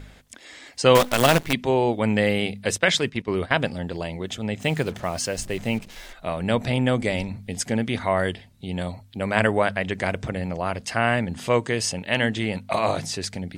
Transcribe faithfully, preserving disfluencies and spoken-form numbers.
So a lot of people, when they, especially people who haven't learned a language, when they think of the process, they think, oh, no pain, no gain. It's going to be hard. You know, no matter what, I got to put in a lot of time and focus and energy, and oh, it's just going to be